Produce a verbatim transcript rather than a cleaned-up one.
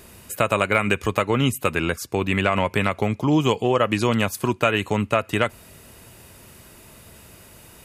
È stata la grande protagonista dell'Expo di Milano appena concluso, ora bisogna sfruttare i contatti raccolti